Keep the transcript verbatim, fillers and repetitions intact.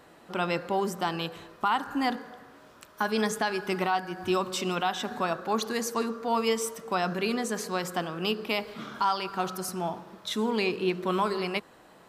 uprave pouzdani partner, a vi nastavite graditi općinu Raša koja poštuje svoju povijest, koja brine za svoje stanovnike, ali kao što smo čuli i ponovili